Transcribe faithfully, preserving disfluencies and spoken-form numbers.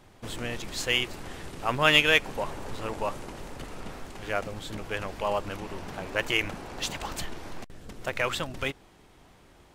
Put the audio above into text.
Musíme nejdřív sejít. Tamhle někde je Kuba, zhruba. Takže já to musím doběhnout, plavat nebudu. Tak zatím, ještě palce. Tak já už jsem úplně